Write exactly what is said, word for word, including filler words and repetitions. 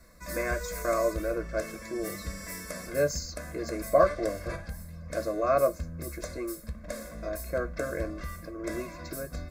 mats, trowels, and other types of tools. This is a bark woven. Has a lot of interesting uh, character and, and relief to it.